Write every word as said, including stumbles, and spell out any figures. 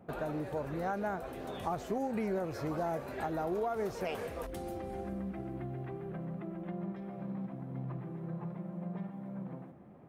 Californiana a su universidad, a la U A B C.